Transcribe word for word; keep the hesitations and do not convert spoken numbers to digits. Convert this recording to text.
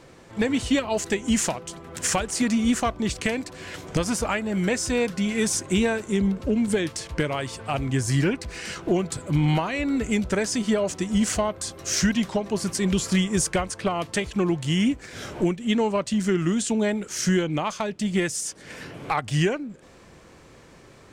Nämlich hier auf der I F A D. Falls ihr die I F A D nicht kennt, das ist eine Messe, die ist eher im Umweltbereich angesiedelt. Und mein Interesse hier auf der I F A D für die Composites-Industrie ist ganz klar Technologie und innovative Lösungen für nachhaltiges Agieren.